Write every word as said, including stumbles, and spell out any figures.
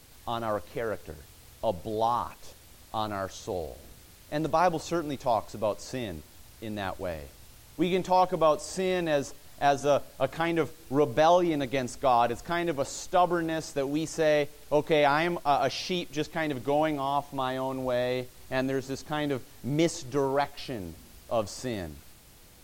on our character, a blot on our soul. And the Bible certainly talks about sin in that way. We can talk about sin as, as a, a kind of rebellion against God. It's kind of a stubbornness that we say, okay, I'm a, a sheep just kind of going off my own way, and there's this kind of misdirection of sin.